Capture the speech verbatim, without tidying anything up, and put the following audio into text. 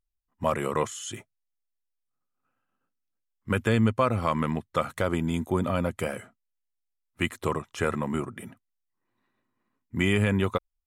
Mario Rossi. Me teimme parhaamme, mutta kävi niin kuin aina käy. Viktor Tchernomyrdin. Miehen, joka